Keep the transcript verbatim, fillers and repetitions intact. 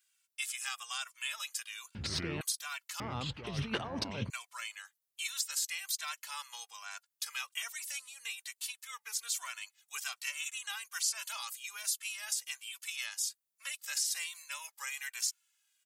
If you have a lot of mailing to do, Stamps dot com is the ultimate no-brainer. Use the Stamps dot com mobile app to mail everything you need to keep your business running with up to eighty-nine percent off U S P S and U P S. Make the same no-brainer decision.